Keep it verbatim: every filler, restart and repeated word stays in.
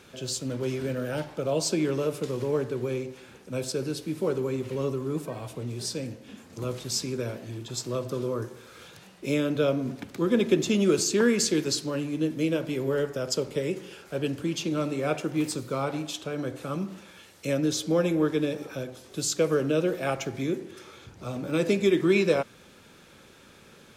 just in the way you interact, but also your love for the Lord, the way, and I've said this before, the way you blow the roof off when you sing. I love to see that. You just love the Lord. And um, we're going to continue a series here this morning. You may not be aware of, that's okay. I've been preaching on the attributes of God each time I come. And this morning we're going to uh, discover another attribute. Um, and I think you'd agree that